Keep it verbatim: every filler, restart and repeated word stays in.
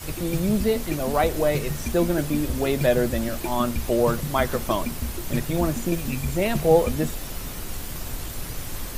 if you use it in the right way, it's still going to be way better than your onboard microphone. And if you want to see the example of this